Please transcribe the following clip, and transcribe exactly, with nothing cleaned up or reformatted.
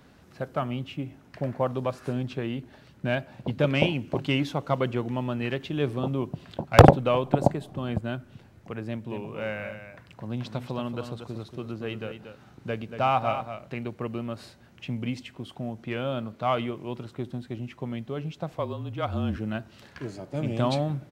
Certamente concordo bastante aí, né? E também porque isso acaba de alguma maneira te levando a estudar outras questões, né? Por exemplo, é, quando a gente está falando dessas coisas todas aí da, da guitarra, tendo problemas timbrísticos com o piano, tal, e outras questões que a gente comentou, a gente está falando de arranjo, né? Exatamente. Então